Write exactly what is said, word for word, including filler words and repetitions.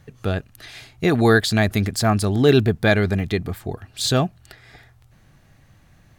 but it works, and I think it sounds a little bit better than it did before. So